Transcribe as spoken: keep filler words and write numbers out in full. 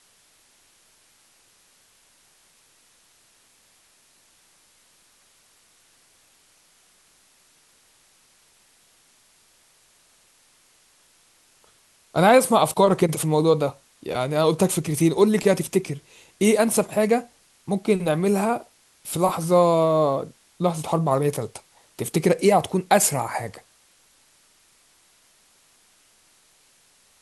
انا عايز اسمع افكارك انت في الموضوع ده. يعني انا قلت لك فكرتين، قول لي كده تفتكر ايه انسب حاجه ممكن نعملها في لحظه لحظه حرب عالميه ثالثه. تفتكر ايه هتكون اسرع حاجه؟